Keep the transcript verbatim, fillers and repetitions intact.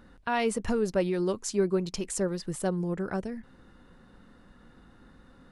I suppose by your looks you are going to take service with some lord or other?